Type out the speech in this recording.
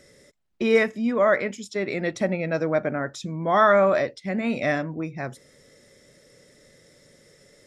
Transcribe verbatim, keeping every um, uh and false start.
If you are interested in attending another webinar tomorrow at ten a m, we have